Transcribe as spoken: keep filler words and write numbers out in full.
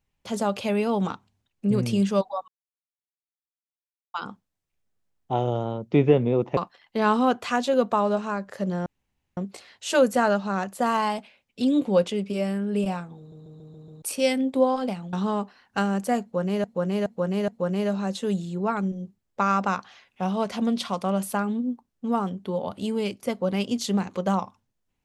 它叫 Carry On 嘛，你有听嗯，说过吗？呃，对这没有太，然后它这个包的话，可能售价的话，在英国这边两千多两，然后呃，在国内的国内的国内的国内的话就一万八吧，然后他们炒到了三万多，因为在国内一直买不到。